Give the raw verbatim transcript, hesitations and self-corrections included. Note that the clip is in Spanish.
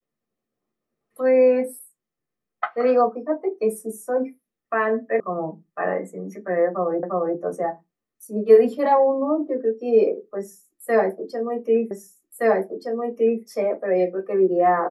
Pues, te digo, fíjate que sí soy fan, pero como para decir mi superhéroe favorito, favorito, o sea, si yo dijera uno, yo creo que, pues, se va a escuchar muy cliché, se va a escuchar muy cliché, pero yo creo que diría